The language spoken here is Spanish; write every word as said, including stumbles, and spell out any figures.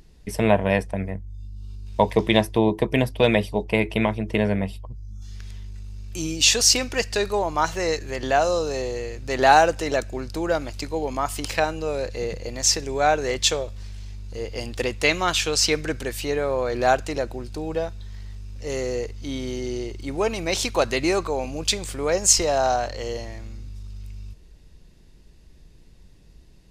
Dicen las redes también. ¿O qué opinas tú? ¿Qué opinas tú de México? ¿Qué, qué imagen tienes de México? Y yo siempre estoy como más de- del lado de, del arte y la cultura, me estoy como más fijando eh, en ese lugar. De hecho, eh, entre temas yo siempre prefiero el arte y la cultura. Eh, y, y bueno, y México ha tenido como mucha influencia. eh,